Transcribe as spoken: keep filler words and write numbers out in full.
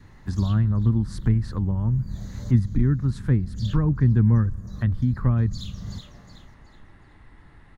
is lying a little space along, his beardless face broke into mirth, and he cried,